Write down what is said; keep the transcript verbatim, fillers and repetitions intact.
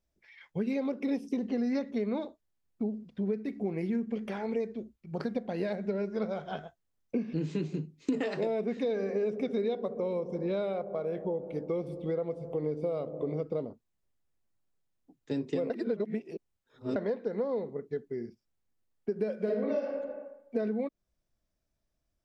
Oye, amor, ¿qué es el que le diga que no? Tú, tú vete con ellos para acá, hombre, tú, bótate para allá, te voy a decir. No, es que, es que sería para todos, sería parejo que todos estuviéramos con esa, con esa trama. Te Bueno, entiendo. hay que tener un vi- Ajá. obviamente, ¿no? Porque, pues, de, de- de alguna, de alguna